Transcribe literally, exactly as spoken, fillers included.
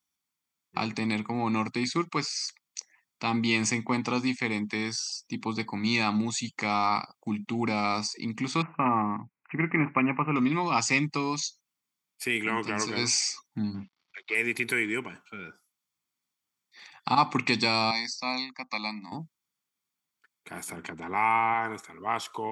Al tener como norte y sur, pues también se encuentran diferentes tipos de comida, música, culturas, incluso hasta, yo creo que en España pasa lo mismo, acentos. Sí, claro, claro, claro. Entonces, mm, Aquí hay distintos idiomas. ¿sabes? ah, porque ya está el catalán, ¿no? Acá está el catalán, está el vasco.